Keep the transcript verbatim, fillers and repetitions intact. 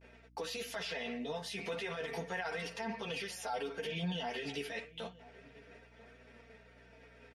Così facendo si poteva recuperare il tempo necessario per eliminare il difetto.